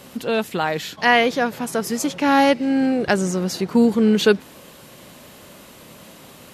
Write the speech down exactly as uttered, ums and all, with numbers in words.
und äh, Fleisch. Äh, ich auch fast auf Süßigkeiten, also sowas wie Kuchen, Chips.